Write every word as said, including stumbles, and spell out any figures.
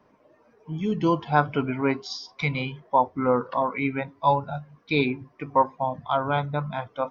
You don't have to be rich, skinny, popular, or even own a cave to perform a random act of